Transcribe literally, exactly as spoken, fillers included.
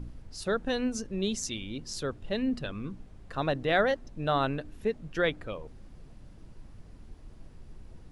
Serpens nisi serpentum comederit non fit Draco.